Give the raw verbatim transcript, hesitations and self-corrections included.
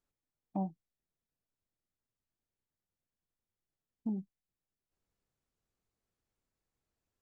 어, 응,